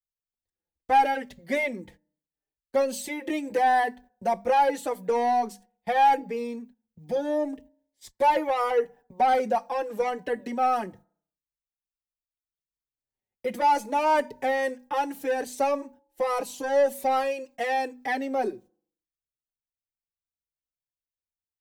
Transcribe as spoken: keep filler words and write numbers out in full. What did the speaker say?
Parrot grinned, considering that the price of dogs had been boomed skyward by the unwanted demand. It was not an unfair sum for so fine an animal.